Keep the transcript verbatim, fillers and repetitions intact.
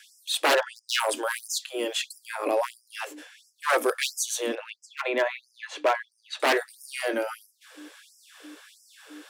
Spider-Man Charles Muransky and she's out along with whoever else is in like twenty-nine Spider- Spider-Man, uh,